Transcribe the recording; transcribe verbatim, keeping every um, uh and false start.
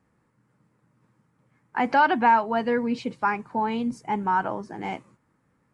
I thought about whether we should find coins and models in it.